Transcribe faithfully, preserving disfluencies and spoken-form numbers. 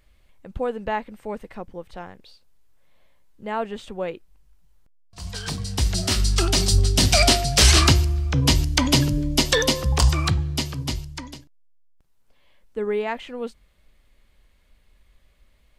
and pour them back and forth a couple of times. Now just wait. The reaction was